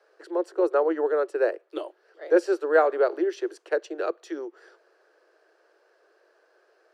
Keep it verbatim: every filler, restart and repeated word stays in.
six months ago is not what you're working on today. No. Right. This is the reality about leadership, is catching up to